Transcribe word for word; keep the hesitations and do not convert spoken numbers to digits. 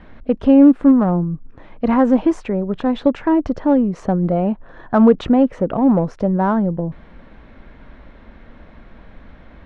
It came from Rome. It has a history which I shall try to tell you some day, and which makes it almost invaluable.